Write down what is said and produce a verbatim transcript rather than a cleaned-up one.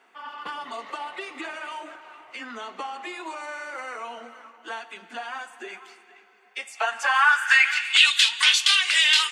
I'm a Barbie girl in the Barbie world. Life in plastic, it's fantastic. You can brush my hair.